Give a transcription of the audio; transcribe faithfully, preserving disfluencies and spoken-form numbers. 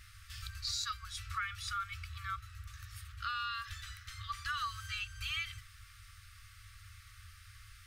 So was Prime Sonic, you know. Uh, although they did